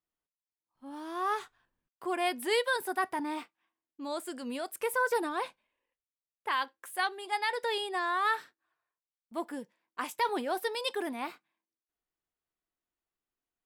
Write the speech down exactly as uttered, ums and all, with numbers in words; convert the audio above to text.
わあ、これずいぶん育ったね。もうすぐ実をつけそうじゃない？たくさん実がなるといいな。僕、明日も様子見に来るね。